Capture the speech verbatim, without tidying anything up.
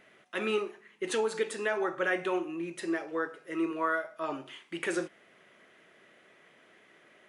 I mean, it's always good to network, but I don't need to network anymore um, because of